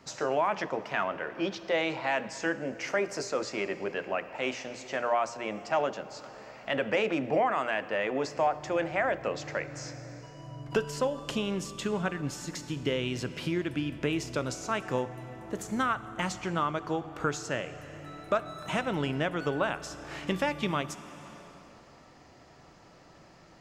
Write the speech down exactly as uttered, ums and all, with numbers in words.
Astrological calendar. Each day had certain traits associated with it, like patience, generosity, intelligence. And a baby born on that day was thought to inherit those traits. The Tzolk'in's two hundred sixty days appear to be based on a cycle that's not astronomical per se, but heavenly nevertheless. In fact, you might